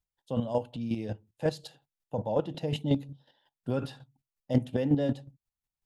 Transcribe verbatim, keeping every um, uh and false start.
sondern auch die fest verbaute Technik wird entwendet